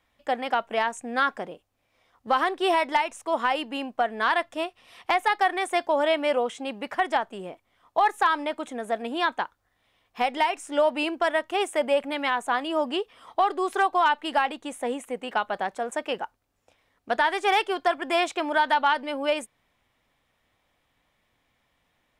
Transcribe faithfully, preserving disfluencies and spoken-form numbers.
करने का प्रयास ना करें। वाहन की हेडलाइट्स को हाई बीम पर ना रखें। ऐसा करने से कोहरे में रोशनी बिखर जाती है और सामने कुछ नजर नहीं आता। हेडलाइट्स लो बीम पर रखें, इससे देखने में आसानी होगी और दूसरों को आपकी गाड़ी की सही स्थिति का पता चल सकेगा। बताते चले कि उत्तर प्रदेश के मुरादाबाद में हुए